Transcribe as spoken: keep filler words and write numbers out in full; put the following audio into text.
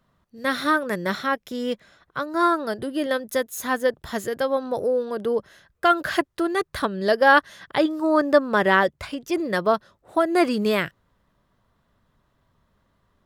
ꯅꯍꯥꯛꯅ ꯅꯍꯥꯛꯀꯤ ꯑꯉꯥꯡ ꯑꯗꯨꯒꯤ ꯂꯝꯆꯠ ꯁꯥꯖꯠ ꯐꯖꯗꯕ ꯃꯑꯣꯡ ꯑꯗꯨ ꯀꯟꯈꯠꯇꯨꯅ ꯊꯝꯂꯒ ꯑꯩꯉꯣꯟꯗ ꯃꯔꯥꯜ ꯊꯩꯖꯤꯟꯅꯕ ꯍꯣꯠꯅꯔꯤꯅꯦ꯫